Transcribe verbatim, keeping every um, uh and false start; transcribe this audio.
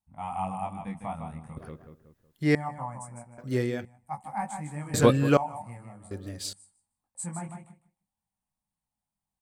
I, I'm a big fan of Lee Cook. Yeah, I'll buy into that. Yeah, yeah. Actually, there is a lot of heroes in this. To make